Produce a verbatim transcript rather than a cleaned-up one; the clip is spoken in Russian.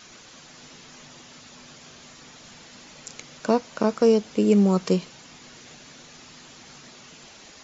как какают бегемоты.